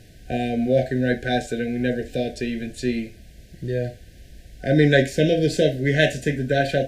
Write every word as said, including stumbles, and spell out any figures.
um, walking right past it, and we never thought to even see. Yeah. I mean, like, some of the stuff, we had to take the dash out